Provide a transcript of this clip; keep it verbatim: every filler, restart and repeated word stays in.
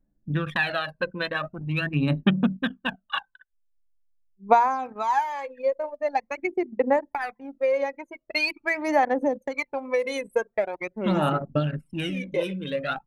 जो शायद आज तक मैंने आपको दिया नहीं है। वाह वाह, ये तो मुझे लगता है किसी डिनर पार्टी पे या किसी ट्रीट पे भी जाने से अच्छा है कि तुम मेरी इज्जत करोगे थोड़ी सी। हाँ बस यही ठीक है। यही मिलेगा।